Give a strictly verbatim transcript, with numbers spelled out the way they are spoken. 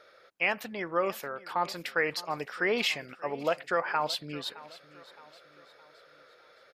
Anthony Rother concentrates on the creation of electro house music.